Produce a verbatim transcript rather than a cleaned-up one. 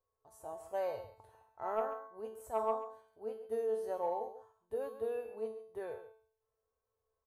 Ça ferait un huit cents huit cent vingt deux deux deux huit deux.